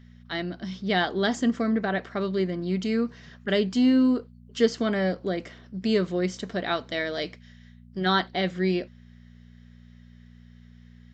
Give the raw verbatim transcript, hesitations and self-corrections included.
I'm, yeah, less informed about it probably than you do, but I do just want to, like, be a voice to put out there, like, not every